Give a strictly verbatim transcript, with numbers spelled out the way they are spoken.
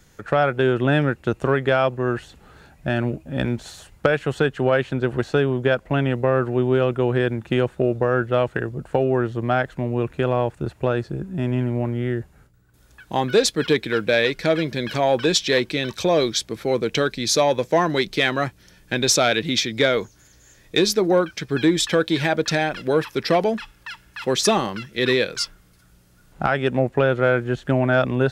We try to do is limit it to three gobblers, and in special situations, if we see we've got plenty of birds, we will go ahead and kill four birds off here, but four is the maximum we'll kill off this place in any one year. On this particular day, Covington called this Jake in close before the turkey saw the farm week camera and decided he should go. Is the work to produce turkey habitat worth the trouble? For some, it is. I get more pleasure out of just going out and listening